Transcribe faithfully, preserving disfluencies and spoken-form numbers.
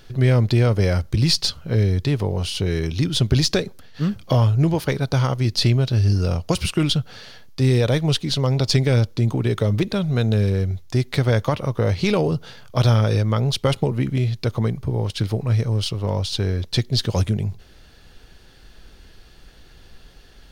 Lidt mere om det at være bilist. Det er vores liv som bilistdag. Mm. Og nu på fredag, der har vi et tema, der hedder rustbeskyttelse. Det er der ikke måske så mange, der tænker, at det er en god idé at gøre om vinteren, men øh, det kan være godt at gøre hele året, og der er mange spørgsmål, ved vi, der kommer ind på vores telefoner her hos vores øh, tekniske rådgivning.